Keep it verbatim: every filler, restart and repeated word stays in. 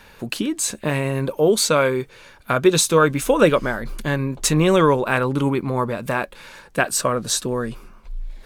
kids, and also a bit of story before they got married. And Tanila will add a little bit more about that that side of the story.